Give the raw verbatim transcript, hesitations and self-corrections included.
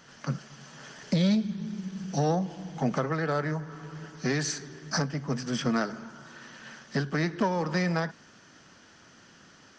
Y o con cargo al erario es anticonstitucional. El proyecto ordena